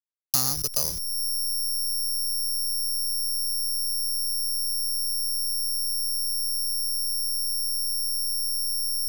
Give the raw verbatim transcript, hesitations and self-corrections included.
हाँ बताओ।